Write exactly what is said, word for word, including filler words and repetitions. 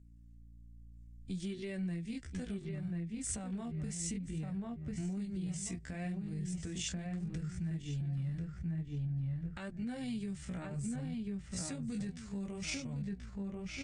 Елена Викторовна сама по себе мой неиссякаемый источник вдохновения. Одна ее фраза: все будет хорошо,